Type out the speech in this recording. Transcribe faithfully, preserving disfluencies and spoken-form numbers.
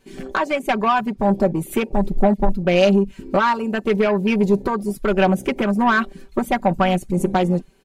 agência gov ponto a b c ponto com ponto b r. Lá, além da T V ao vivo e de todos os programas que temos no ar, você acompanha as principais notícias